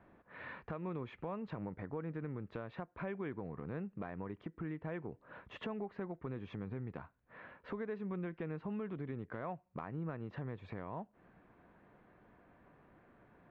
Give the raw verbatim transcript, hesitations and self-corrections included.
단문 오십 원, 장문 백 원이 드는 문자 샵 팔구일공으로는 말머리 키플리 달고 추천곡 세 곡 보내주시면 됩니다. 소개되신 분들께는 선물도 드리니까요. 많이 많이 참여해주세요.